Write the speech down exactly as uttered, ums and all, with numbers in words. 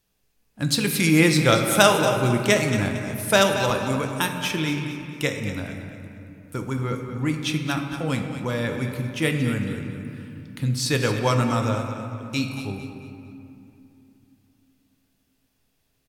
Until a few years ago, it felt like we were getting there. It felt like we were actually getting there. That we were reaching that point where we could genuinely consider one another equal.